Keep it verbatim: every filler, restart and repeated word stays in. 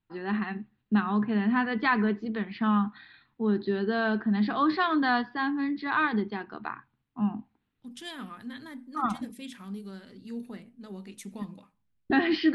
我觉得还蛮 OK 的，它的价格基本上我觉得可能是欧尚的三分之二的价格吧。嗯哦，这样啊，那那那真的非常那个优惠，那我给去逛逛。但是